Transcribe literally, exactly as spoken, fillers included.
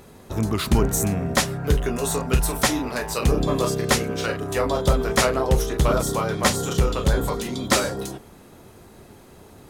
beschmutzen. Mit Genuss und mit Zufriedenheit zerlört man, was gelegen scheint, und jammert dann, wenn keiner aufsteht, weil er es, weil Maß zerstört und einfach liegen bleibt.